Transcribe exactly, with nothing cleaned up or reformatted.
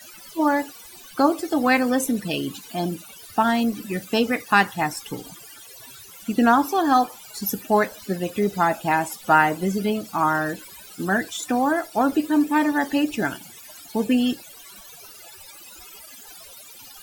Or go to the Where to Listen page and find your favorite podcast tool. You can also help to support the Victory Podcast by visiting our merch store or become part of our Patreon. We'll be